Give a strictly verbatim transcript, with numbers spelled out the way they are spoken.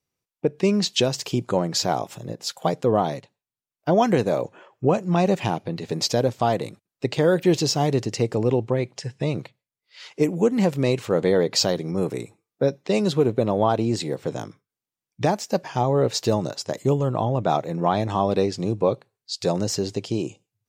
But things just keep going south, and it's quite the ride. I wonder, though, what might have happened if instead of fighting, the characters decided to take a little break to think. It wouldn't have made for a very exciting movie, but things would have been a lot easier for them. That's the power of stillness that you'll learn all about in Ryan Holiday's new book, Stillness is the Key.